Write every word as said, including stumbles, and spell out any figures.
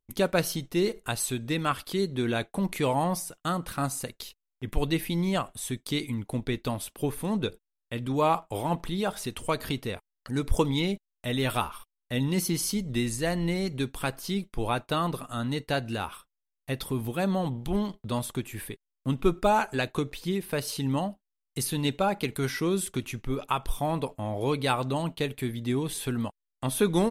capacité à se démarquer de la concurrence intrinsèque. Et pour définir ce qu'est une compétence profonde, elle doit remplir ces trois critères. Le premier, elle est rare. Elle nécessite des années de pratique pour atteindre un état de l'art. Être vraiment bon dans ce que tu fais. On ne peut pas la copier facilement et ce n'est pas quelque chose que tu peux apprendre en regardant quelques vidéos seulement. En second,